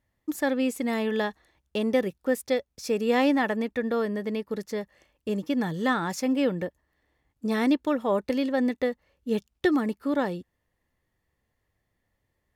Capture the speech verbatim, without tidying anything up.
സർവീസിനായുള്ള എൻറെ റിക്വസ്റ്റ് ശരിയായി നടന്നിട്ടുണ്ടോ എന്നതിനെക്കുറിച്ച് എനിക്ക് നല്ല ആശങ്കയുണ്ട്. ഞാൻ ഇപ്പോൾ ഹോട്ടലിൽ വന്നിട്ട് എട്ട് മണിക്കൂറായി.